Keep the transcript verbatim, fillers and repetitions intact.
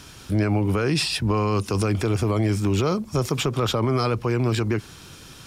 nie mógł wejść, bo to zainteresowanie jest duże, za co przepraszamy, no ale pojemność obiektu